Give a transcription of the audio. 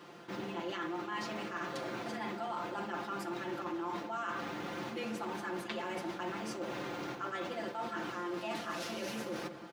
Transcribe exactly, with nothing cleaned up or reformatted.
มีหลายอย่างมากๆใช่ไหมคะเพราะฉะนั้นก็ลำดับความสำคัญก่อนเนาะว่าหนึ่ง สอง สาม สี่อะไรสำคัญมากที่สุดอะไรที่เราจะต้องหาทางแก้ไขให้เร็วที่สุด